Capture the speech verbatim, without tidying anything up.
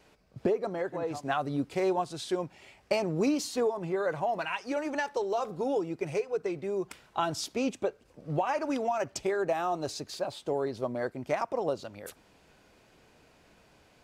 Big American place. Now the U K wants to sue them, and we sue them here at home. And I, you don't even have to love Google. You can hate what they do on speech, but why do we want to tear down the success stories of American capitalism here?